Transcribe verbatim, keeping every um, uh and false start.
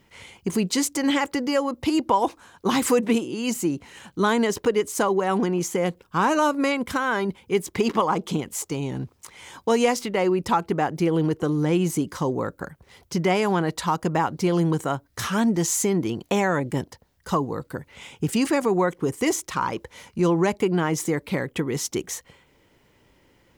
If we just didn't have to deal with people, life would be easy. Linus put it so well when he said, I love mankind, it's people I can't stand. Well, yesterday we talked about dealing with the lazy coworker. Today I want to talk about dealing with a condescending, arrogant coworker. If you've ever worked with this type, you'll recognize their characteristics.